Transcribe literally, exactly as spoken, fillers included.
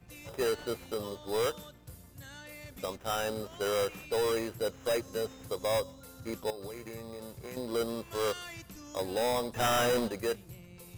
care systems work. Sometimes there are stories that frighten us about people waiting in England for a long time to get